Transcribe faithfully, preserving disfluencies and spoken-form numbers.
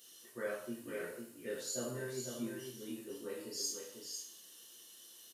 Throughout the year, there are some areas usually the wettest,